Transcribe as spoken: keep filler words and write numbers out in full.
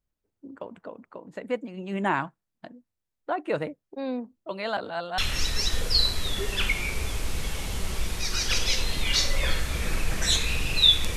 cậu cậu cậu sẽ viết như như nào? Đó kiểu thế. Ừ. Có nghĩa là là là